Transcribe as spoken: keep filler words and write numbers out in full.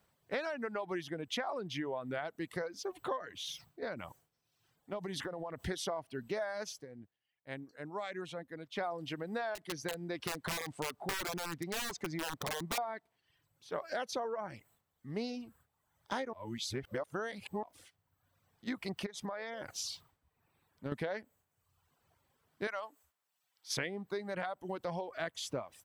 And I know nobody's going to challenge you on that because, of course, you know, nobody's going to want to piss off their guest, and and and writers aren't going to challenge him in that because then they can't call him for a quote on anything else because he won't call him back. So that's all right. Me, I don't always say very rough. You can kiss my ass. Okay? You know, same thing that happened with the whole X stuff.